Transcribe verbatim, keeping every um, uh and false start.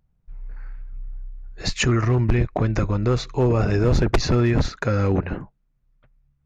School Rumble cuenta con dos ovas de dos episodios cada una.